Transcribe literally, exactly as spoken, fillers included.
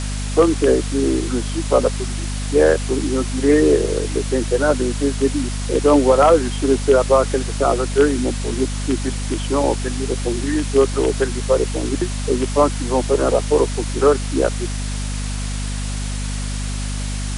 comme qui a été reçu par la police judiciaire pour inaugurer euh, le quinquennat de deux élus. Et donc voilà, je suis resté là-bas quelques temps avec eux, ils m'ont posé toutes ces questions auxquelles j'ai répondu, d'autres auxquelles je n'ai pas répondu. Et je pense qu'ils vont faire un rapport au procureur qui a pris.